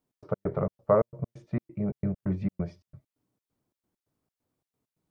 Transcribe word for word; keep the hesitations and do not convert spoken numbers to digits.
транспарентности и инклюзивности.